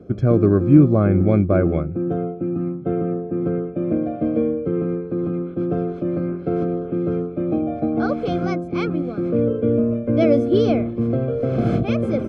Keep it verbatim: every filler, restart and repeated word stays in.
to tell the review line one by one. Okay, let's everyone. There is here. Handsome.